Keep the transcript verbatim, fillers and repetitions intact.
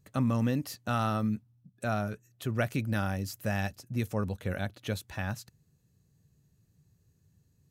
a moment um, uh, to recognize that the Affordable Care Act just passed.